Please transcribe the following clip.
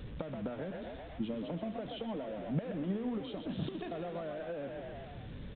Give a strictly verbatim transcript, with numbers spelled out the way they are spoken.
Pas de barrette. J'entends pas de chant là. Ben, il est où le chant? Alors, euh,